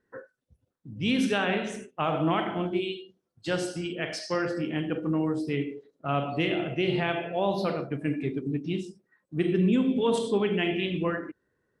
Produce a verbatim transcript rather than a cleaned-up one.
These guys are not only just the experts, the entrepreneurs, they, uh, they, they have all sort of different capabilities. With the new post-COVID nineteen world,